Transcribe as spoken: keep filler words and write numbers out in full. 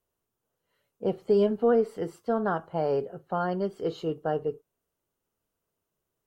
If the invoice is still not paid, a fine is issued by the